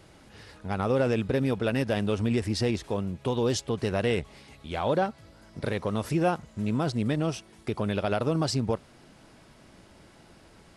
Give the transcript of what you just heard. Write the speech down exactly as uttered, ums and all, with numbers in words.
Ganadora del Premio Planeta en dos mil dieciséis con Todo esto te daré, y ahora reconocida ni más ni menos que con el galardón más importante